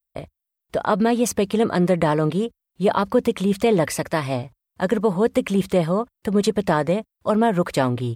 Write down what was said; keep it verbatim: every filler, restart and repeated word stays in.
है। तो अब मैं ये स्पेकुलम अंदर डालूंगी। ये आपको तकलीफ दे लग सकता है, अगर बहुत तकलीफ दे हो तो मुझे बता दें और मैं रुक जाऊंगी।